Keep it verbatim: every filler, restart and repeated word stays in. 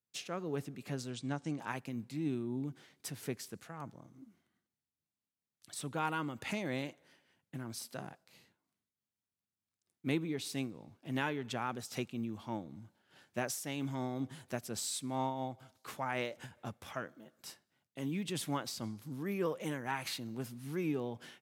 struggle with it because there's nothing I can do to fix the problem. So God, I'm a parent and I'm stuck. Maybe you're single and now your job is taking you home. That same home that's a small, quiet apartment. And you just want some real interaction with real